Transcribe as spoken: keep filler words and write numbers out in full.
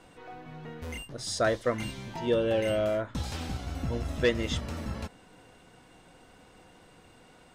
aside from the other uh, unfinished